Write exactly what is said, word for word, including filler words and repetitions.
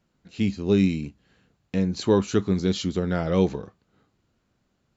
Keith Lee and Swerve Strickland's issues are not over.